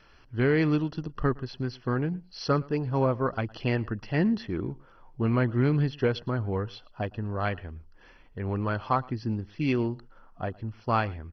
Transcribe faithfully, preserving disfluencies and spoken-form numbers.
Very little to the purpose, Miss Vernon. Something, however, I can pretend to. When my groom has dressed my horse, I can ride him, and when my hawk is in the field, I can fly him.